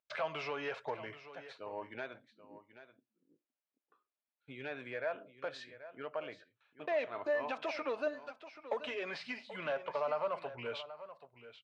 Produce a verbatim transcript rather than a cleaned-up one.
κάνουν τη ζωή εύκολη. Το United, United, United Villarreal πέρσι, Europa League. Ναι, γι' αυτό σου λέω. Οκ, ενισχύθηκε η United, το καταλαβαίνω αυτό που λες.